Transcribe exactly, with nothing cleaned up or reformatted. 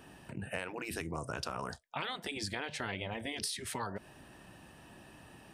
And what do you think about that, Tyler? I don't think he's going to try again. I think it's too far.